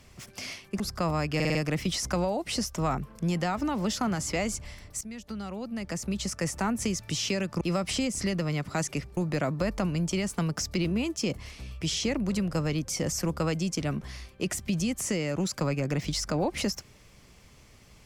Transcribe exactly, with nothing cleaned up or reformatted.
Русского географического общества недавно вышла на связь с Международной космической станцией из пещеры Кру. И вообще исследование абхазских Крубер. Об этом интересном эксперименте пещер будем говорить с руководителем экспедиции Русского географического общества.